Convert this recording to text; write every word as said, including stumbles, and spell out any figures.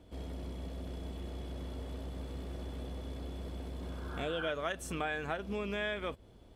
Also bei dreizehn Meilen Halbmonde.